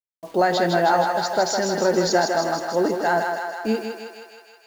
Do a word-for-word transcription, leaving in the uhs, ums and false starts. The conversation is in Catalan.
El Pla General està sent revisat en l'actualitat i